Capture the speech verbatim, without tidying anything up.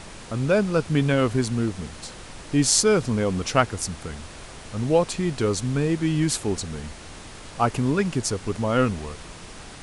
and then let me know of his movement. He's certainly on the track of something, and what he does may be useful to me. I can link it up with my own work.